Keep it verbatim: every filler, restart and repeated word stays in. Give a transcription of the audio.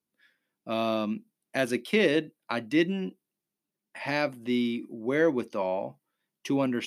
Um, as a kid, I didn't have the wherewithal to understand